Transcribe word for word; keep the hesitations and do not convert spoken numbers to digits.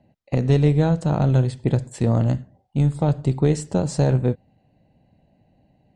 Ed è legata alla respirazione, infatti questa serve